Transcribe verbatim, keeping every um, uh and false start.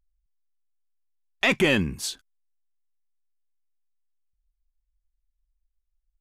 Ekans.